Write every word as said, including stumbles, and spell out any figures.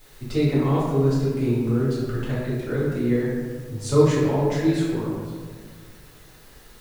be taken off the list of game birds and protected throughout the year, and so should all tree squirrels.